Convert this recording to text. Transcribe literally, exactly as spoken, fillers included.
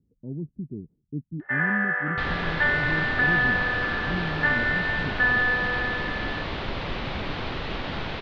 অবস্থিত একটি অনন্য পরীক্ষা